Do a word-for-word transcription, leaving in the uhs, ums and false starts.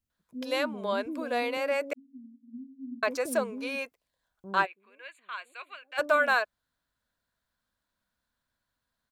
कितलें मनभुलयणें रे तें फिल्माचें संगीत. आयकूनच हांसो फुलता तोंडार.